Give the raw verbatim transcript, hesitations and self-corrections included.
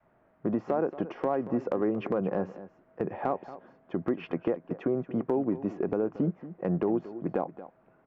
We decided to try this arrangement as it helps to bridge the gap between people with disability and those without.